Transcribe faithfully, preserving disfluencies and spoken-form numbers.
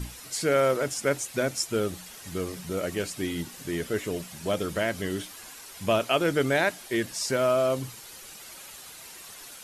It's, uh, that's that's that's the, the the I guess the the official weather bad news. But other than that, it's. Um,